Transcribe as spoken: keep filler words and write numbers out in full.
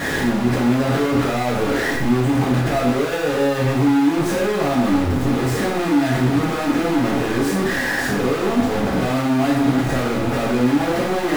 E também dá pelo cabo. E o computador é resolvido no celular, mano. Esse é o meu, né? Eu não vou entrar no meu, entendeu? Eu não vou comprar mais um computador, nem mais